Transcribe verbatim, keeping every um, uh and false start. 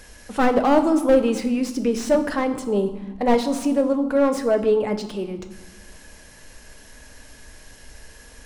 Find all those ladies who used to be so kind to me, and I shall see the little girls who are being educated.